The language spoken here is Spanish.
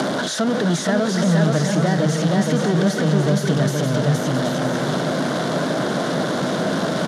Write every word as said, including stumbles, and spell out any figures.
son utilizados en universidades y institutos de investigación.